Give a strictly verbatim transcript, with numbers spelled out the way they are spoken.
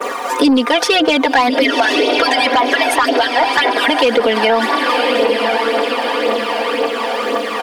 இந்நிகழ்ச்சியை கேட்டு பயன்பெறுவார் புதுவை பண்பலை சார்பாக அன்போடு கேட்டுக்கொள்கிறோம்.